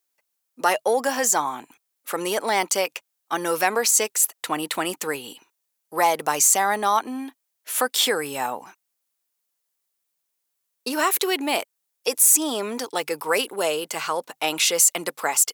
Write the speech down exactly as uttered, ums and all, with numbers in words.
By Olga Hazan, from The Atlantic, on November sixth, twenty twenty-three. Read by Sarah Naughton for Curio. You have to admit, it seemed like a great way to help anxious and depressed